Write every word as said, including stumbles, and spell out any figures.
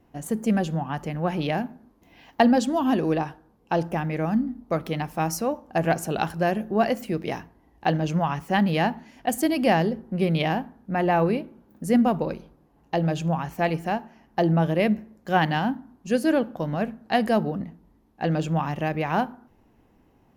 ست مجموعات، وهي المجموعة الأولى الكاميرون، بوركينا فاسو، الرأس الأخضر، وإثيوبيا. المجموعة الثانية السنغال، غينيا، مالاوي، زيمبابوي. المجموعة الثالثة المغرب، غانا، جزر القمر، الغابون. المجموعة الرابعة